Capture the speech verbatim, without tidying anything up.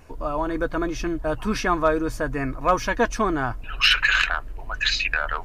ئەوانەی بە تەمەنیشن تووشیان ڤایرۆسە دێن ڕەوشەکە چۆنە؟ ڕەوشەکە خراپ بۆ مەترسیدارە و